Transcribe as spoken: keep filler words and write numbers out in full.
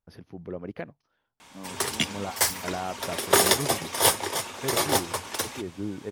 es el fútbol americano. No, es como la, la adaptación del rugby. Pero sí, sí, es el,